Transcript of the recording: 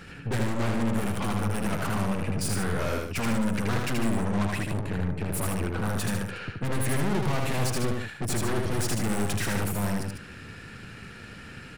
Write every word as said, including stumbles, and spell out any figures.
then you might want to go to podbelly dot com and consider uh, joining the directory where more people can, can find your content. And if you're new to podcasting, it's a great place to go to try to find